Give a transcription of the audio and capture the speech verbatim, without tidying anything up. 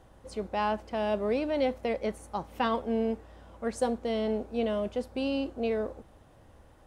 it's your bathtub, or even if there it's a fountain or something, you know, just be near